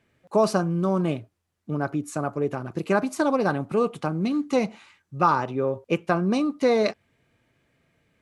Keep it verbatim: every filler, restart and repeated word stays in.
cosa non è una pizza napoletana, perché la pizza napoletana è un prodotto talmente vario e talmente